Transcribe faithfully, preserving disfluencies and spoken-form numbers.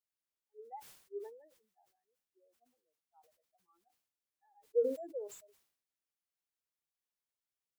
നല്ല ഗുണങ്ങൾ ഉണ്ടാകാനും യോഗമുള്ള ഒരു കാലഘട്ടമാണ്. ഗുരുദോഷം